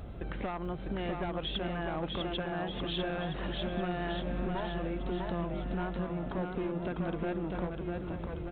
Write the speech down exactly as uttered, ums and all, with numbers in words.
tak slávnostne završené a ukončené, že sme mohli túto nádhernú kópiu, takmer vernú kópiu